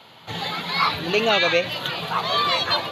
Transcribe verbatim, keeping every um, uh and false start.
Lingaw gabi.